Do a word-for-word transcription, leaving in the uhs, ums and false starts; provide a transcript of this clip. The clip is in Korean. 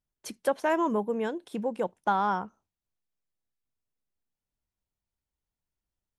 직접 삶아 먹으면 기복이 없다.